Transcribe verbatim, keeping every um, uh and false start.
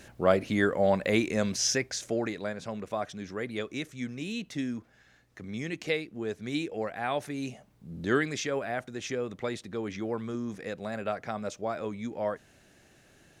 right here on A M six forty, Atlanta's home to Fox News Radio. If you need to communicate with me or Alfie during the show, after the show, the place to go is your move atlanta dot com. That's Y O U R